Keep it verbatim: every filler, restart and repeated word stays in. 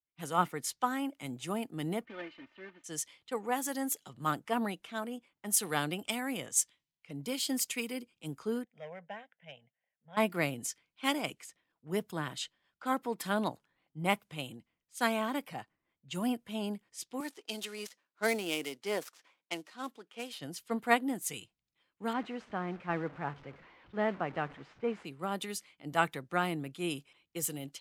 has offered spine and joint manipulation services to residents of Montgomery County and surrounding areas. Conditions treated include lower back pain, migraines, headaches, whiplash, carpal tunnel, neck pain, sciatica, joint pain, sports injuries, herniated discs, and complications from pregnancy. Rogers Stein Chiropractic, led by Doctor Stacy Rogers and Doctor Brian McGee, is an